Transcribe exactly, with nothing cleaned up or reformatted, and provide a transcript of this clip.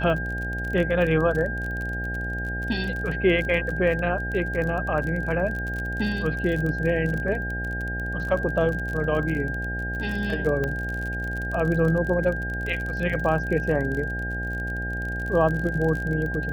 एक है ना रिवर है, उसके एक एंड पे है ना एक है ना आदमी खड़ा है, उसके दूसरे एंड पे उसका कुत्ता डॉगी है, डॉग है। अभी दोनों को मतलब एक दूसरे के पास कैसे आएंगे? तो अभी कोई बोट नहीं है कुछ